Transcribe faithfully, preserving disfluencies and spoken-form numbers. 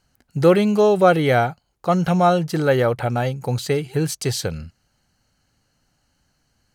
दरिंगबाड़ीया कंधमाल जिल्लायाव थानाय गंसे हिल स्टेशन।